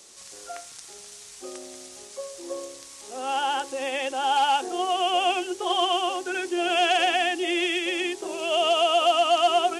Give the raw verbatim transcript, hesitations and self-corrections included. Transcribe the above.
Atena con todo il genitor